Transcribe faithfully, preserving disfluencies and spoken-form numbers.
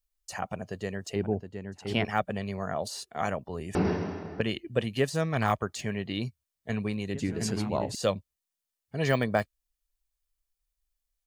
It's happened at the dinner table. At the dinner table can't happen anywhere else, I don't believe. But he but he gives them an opportunity, and we need to do this as well. So kind of jumping back